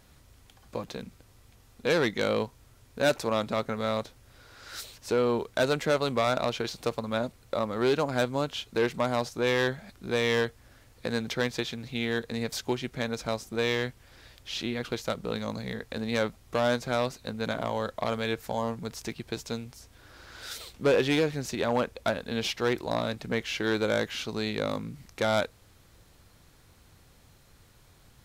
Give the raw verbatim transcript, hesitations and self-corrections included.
button. There we go. That's what I'm talking about. So as I'm traveling by, I'll show you some stuff on the map. Um, I really don't have much. There's my house there, there, and then the train station here, and then you have Squishy Panda's house there. She actually stopped building on here. And then you have Brian's house, and then our automated farm with sticky pistons. But as you guys can see, I went in a straight line to make sure that I actually um, got